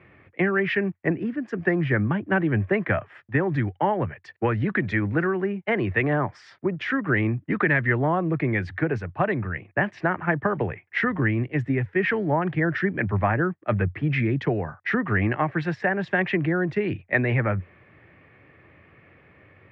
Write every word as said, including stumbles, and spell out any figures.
aeration, and even some things you might not even think of. They'll do all of it, while you could do literally anything else. With TruGreen, you can have your lawn looking as good as a putting green. That's not hyperbole. TruGreen is the official lawn care treatment provider of the P G A Tour. TruGreen offers a satisfaction guarantee, and they have a